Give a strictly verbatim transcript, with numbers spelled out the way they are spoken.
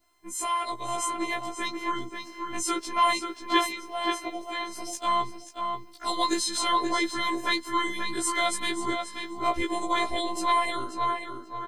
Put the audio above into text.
Inside of us, and we have to think through. And so tonight, just, just couple things will stop. Come on, this is our way through to think through. You can discuss maybe with people on the way home tonight.